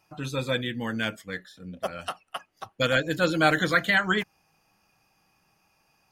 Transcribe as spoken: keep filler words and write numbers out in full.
doctor says I need more Netflix, and uh, but uh, it doesn't matter because I can't read.